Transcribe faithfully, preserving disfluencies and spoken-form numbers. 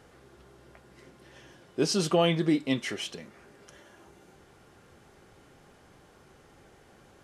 This is going to be interesting.